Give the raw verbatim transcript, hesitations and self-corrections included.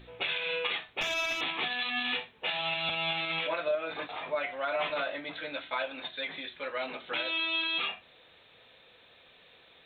One of those, it's like right on the, in between the five and the six, you just put it right on the fret.